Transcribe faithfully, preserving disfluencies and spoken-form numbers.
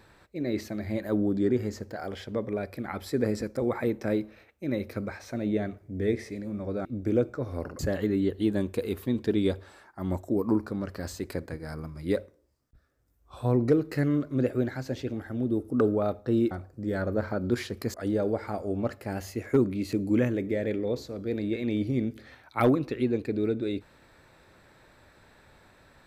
inaysan ahayn awood yari haysata al-shabaab laakiin cabsida haysata waxay tahay inay ka baxsanayaan beegsi inay u noqdaan bilo ka hor saacidaya ciidanka infantry-ga ama kuwa dhulka markaasi ka dagaalamaya. howlgalkan madaxweyne xasan sheekh maxamuud uu ku dhawaaqay diyaaradaha dusha ka ayaa waxa uu markaasi xoogiisa guulaha la gaaray loo sababeynaya inay yihiin caawinta ciidanka dawladdu ay